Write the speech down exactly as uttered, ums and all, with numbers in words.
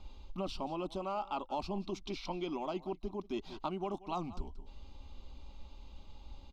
আপনার সমালোচনা আর অসন্তুষ্টির সঙ্গে লড়াই করতে করতে আমি বড় ক্লান্ত।